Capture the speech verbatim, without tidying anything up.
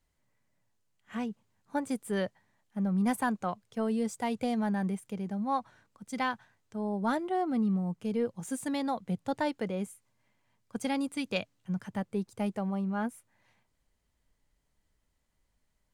はい、本日あの皆さんと共有したいテーマなんですけれども、こちらとワンルームにも置けるおすすめのベッドタイプです。こちらについてあの語っていきたいと思います。